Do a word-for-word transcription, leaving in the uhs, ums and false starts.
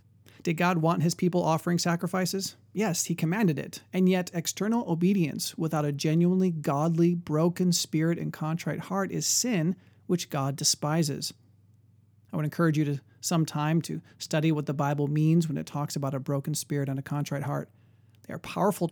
Did God want his people offering sacrifices? Yes, he commanded it. And yet external obedience without a genuinely godly, broken spirit and contrite heart is sin, which God despises. I would encourage you to some time to study what the Bible means when it talks about a broken spirit and a contrite heart. They are powerful